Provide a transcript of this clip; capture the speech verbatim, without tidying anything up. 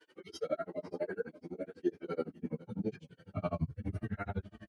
It was uh, I was later and let it get uh, you know, um, and we figured out